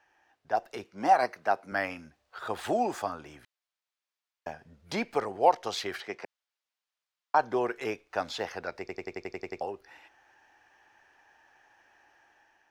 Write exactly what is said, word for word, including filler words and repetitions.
dat ik merk dat mijn gevoel van liefde dieper wortels heeft gekregen, waardoor ik kan zeggen dat ik